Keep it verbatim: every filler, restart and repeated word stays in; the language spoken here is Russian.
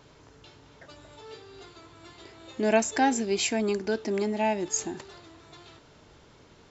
ну рассказывай еще анекдоты мне нравится